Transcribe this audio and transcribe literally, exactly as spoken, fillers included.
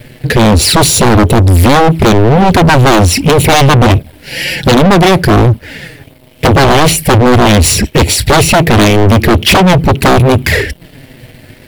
că Iisus s-a arătat viu prin multe dovezi infailibile. În limba greacă, epaulais terminalis, expresie care indică cel mai puternic